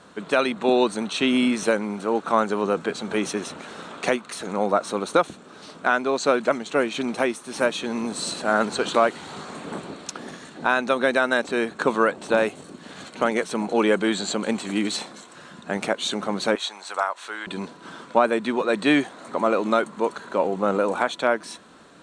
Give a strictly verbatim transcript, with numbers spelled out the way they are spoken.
with deli boards and cheese and all kinds of other bits and pieces, cakes and all that sort of stuff, and also demonstration taster sessions and such like. And I'm going down there to cover it today, try and get some audio booze and some interviews and catch some conversations about food and why they do what they do. I've got my little notebook, got all my little hashtags.